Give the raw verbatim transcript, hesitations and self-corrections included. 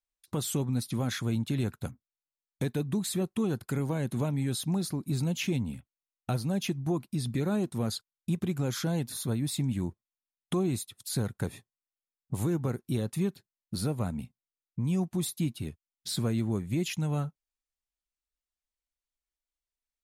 способность вашего интеллекта. Это Дух Святой открывает вам ее смысл и значение, а значит, Бог избирает вас и приглашает в свою семью, то есть в церковь. Выбор и ответ за вами. Не упустите своего вечного